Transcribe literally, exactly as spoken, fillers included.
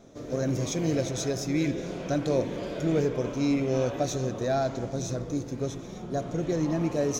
Organizaciones de la sociedad civil, tanto clubes deportivos, espacios de teatro, espacios artísticos, la propia dinámica del